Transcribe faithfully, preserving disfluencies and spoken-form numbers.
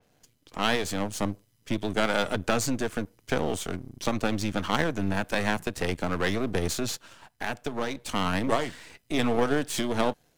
highest, you know, some people got a, a dozen different pills, or sometimes even higher than that, they have to take on a regular basis at the right time, right, in order to help